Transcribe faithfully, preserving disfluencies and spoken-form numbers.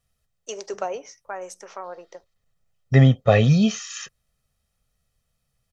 ¿Y de tu país? ¿Cuál es tu favorito? De mi país,